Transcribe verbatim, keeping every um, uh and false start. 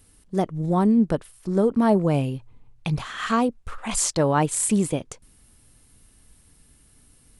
Let one but float my way, and high presto I seize it.